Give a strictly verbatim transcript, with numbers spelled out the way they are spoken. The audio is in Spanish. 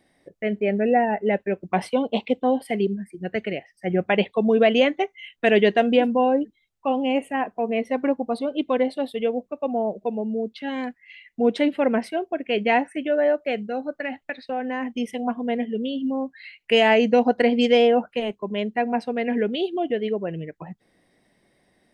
Te entiendo la, la preocupación, es que todos salimos así, no te creas. O sea, yo parezco muy valiente, pero yo también voy con esa, con esa preocupación y por eso eso, yo busco como, como mucha, mucha información, porque ya si yo veo que dos o tres personas dicen más o menos lo mismo, que hay dos o tres videos que comentan más o menos lo mismo, yo digo, bueno, mire, pues